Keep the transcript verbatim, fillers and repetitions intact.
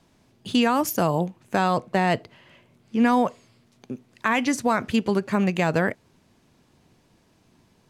he also felt that, you know, I just want people to come together.